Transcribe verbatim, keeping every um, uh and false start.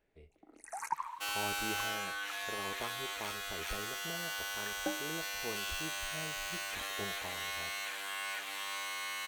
ข้อที่ห้าเราต้องให้ความใส่ใจมากๆกับการคัดเลือกคนที่ใช่ให้กับองค์กรครับ